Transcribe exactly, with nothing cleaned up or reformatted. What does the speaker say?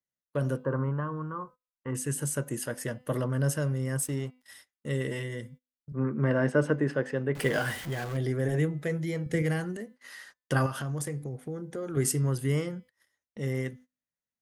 Cuando termina uno, es esa satisfacción, por lo menos a mí así, eh, m me da esa satisfacción de que: "Ay, ya me liberé de un pendiente grande, trabajamos en conjunto, lo hicimos bien", eh